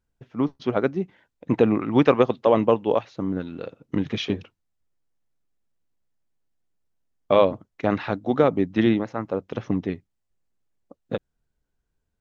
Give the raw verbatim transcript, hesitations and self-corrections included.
الفلوس والحاجات دي، انت ال- الويتر بياخد طبعا برضو احسن من ال... من الكاشير. اه كان حجوجة بيديلي مثلا تلاتة آلاف ومتين.